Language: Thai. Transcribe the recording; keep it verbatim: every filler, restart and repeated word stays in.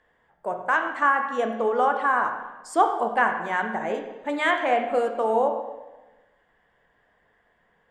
ก็ตั้งท่าเกียมโตล้อท่าซบโอกาสยามใดพญาแทนเพอโต